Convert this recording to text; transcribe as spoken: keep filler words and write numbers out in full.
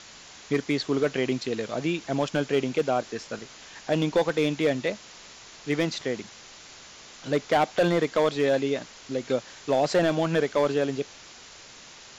మీరు పీస్ఫుల్గా ట్రేడింగ్ చేయలేరు. అది ఎమోషనల్ ట్రేడింగ్కే దారి తీస్తుంది. అండ్ ఇంకొకటి ఏంటి అంటే రివెంజ్ ట్రేడింగ్. లైక్ క్యాపిటల్ని రికవర్ చేయాలి, లైక్ లాస్ అయిన అమౌంట్ని రికవర్ చేయాలని చెప్పి